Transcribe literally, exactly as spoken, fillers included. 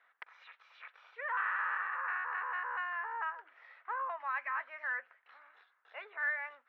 Oh my gosh, it hurts. It's hurting.